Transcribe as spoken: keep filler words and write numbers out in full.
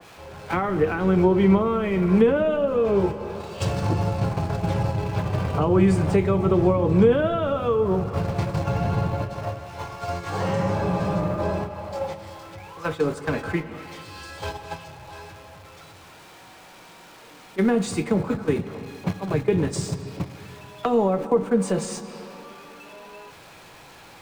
Our the island will be mine. No! I will use it to take over the world. No! This actually looks kind of creepy. Your Majesty, come quickly. Oh my goodness. Oh, our poor princess.